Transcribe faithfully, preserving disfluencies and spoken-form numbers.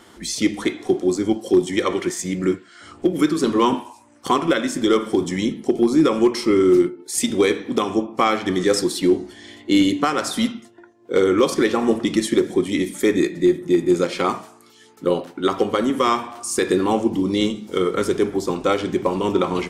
puissiez proposer vos produits à votre cible. Vous pouvez tout simplement prendre la liste de leurs produits, proposer dans votre site web ou dans vos pages de médias sociaux et par la suite, euh, lorsque les gens vont cliquer sur les produits et faire des, des, des, des achats, donc la compagnie va certainement vous donner euh, un certain pourcentage dépendant de l'arrangement